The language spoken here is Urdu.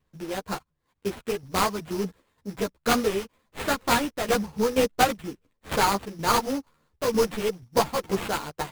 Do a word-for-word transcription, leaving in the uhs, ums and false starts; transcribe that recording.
دیا تھا۔ اس کے باوجود جب کمرے صفائی طلب ہونے پر بھی صاف نہ ہو تو مجھے بہت غصہ آتا ہے۔